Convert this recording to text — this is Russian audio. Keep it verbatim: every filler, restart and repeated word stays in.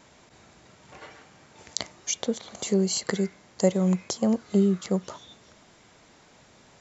что случилось с секретарем ким и youtube